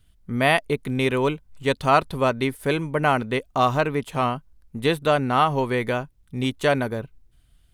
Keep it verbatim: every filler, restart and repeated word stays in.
ਮੈਂ ਇੱਕ ਨਿਰੋਲ, ਯਥਾਰਥਵਾਦੀ ਫਿਲਮ ਬਣਾਣ ਦੇ ਆਹਰ ਵਿੱਚ ਹਾਂ ਜਿਸ ਦਾ ਨਾਂ ਹੋਵੇਗਾ ਨੀਚਾ ਨਗਰ.